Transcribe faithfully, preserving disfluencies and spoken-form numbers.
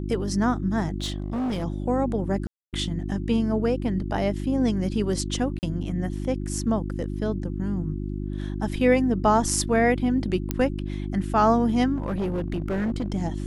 It was not much, only a horrible recollection of being awakened by a feeling that he was choking in the thick smoke that filled the room, of hearing the boss swear at him to be quick and follow him or he would be burned to death.